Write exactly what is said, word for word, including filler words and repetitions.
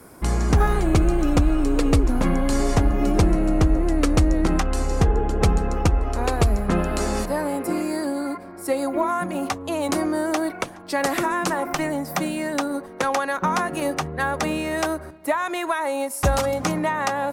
Say you want me in the mood, tryna hide my feelings for you. Don't wanna argue, not with you. Tell me why it's so in denial.